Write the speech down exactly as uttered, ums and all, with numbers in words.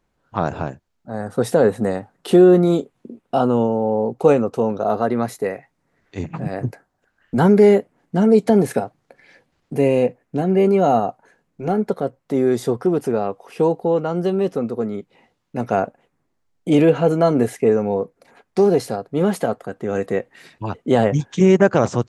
はいはい。えーそしたらですね、急に、あのー声のトーンが上がりまして、え、えーと南米、南米行ったんですか？で、南米には、なんとかっていう植物が標高何千メートルのところになんかいるはずなんですけれども、どうでした見ましたとかって言われて、あ、いやいや、理系だからそっ